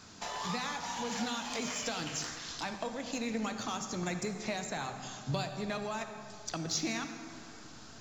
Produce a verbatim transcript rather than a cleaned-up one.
That was not a stunt. I'm overheated in my costume and I did pass out. But you know what? I'm a champ.